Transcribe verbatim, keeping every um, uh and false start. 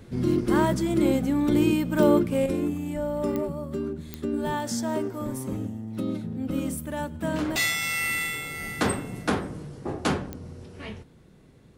Pagine di un libro che io lasciai così distrattamente.